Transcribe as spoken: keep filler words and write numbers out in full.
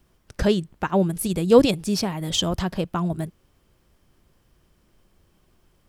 可以把我们自己的优点记下来的时候，它可以帮我们